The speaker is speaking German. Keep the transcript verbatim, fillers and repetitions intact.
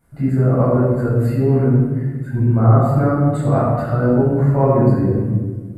Diese Organisationen sind Maßnahmen zur Abtreibung vorgesehen.